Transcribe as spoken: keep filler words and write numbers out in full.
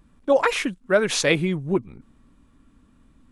No, I should rather say he wouldn't.